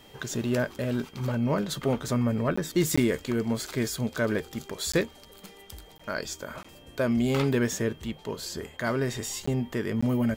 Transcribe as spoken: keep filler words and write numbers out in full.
que sería el manual, supongo que son manuales. Y sí, aquí vemos que es un cable tipo C. Ahí está. También debe ser tipo C. El cable se siente de muy buena